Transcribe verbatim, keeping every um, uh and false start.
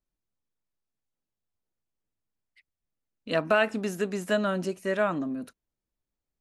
Ya belki biz de bizden öncekileri anlamıyorduk.